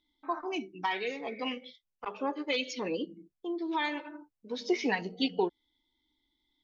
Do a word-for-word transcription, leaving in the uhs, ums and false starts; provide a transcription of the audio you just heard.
কখনই বাইরে একদম সবসময় থাকার ইচ্ছা নেই, কিন্তু ধরেন বুঝতেছি না যে কি করবো।